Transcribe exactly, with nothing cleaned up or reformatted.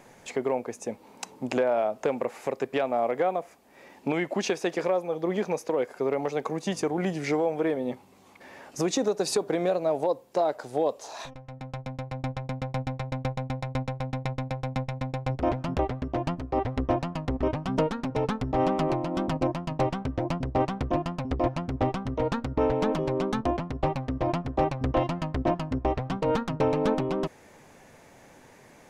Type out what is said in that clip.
громкости для тембров фортепиано, органов. Ну и куча всяких разных других настроек, которые можно крутить и рулить в живом времени. Звучит это все примерно вот так вот.